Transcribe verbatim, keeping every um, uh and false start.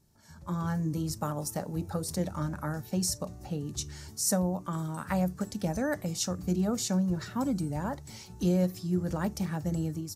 on these bottles that we posted on our Facebook page. So uh, I have put together a short video showing you how to do that. If you would like to have any of these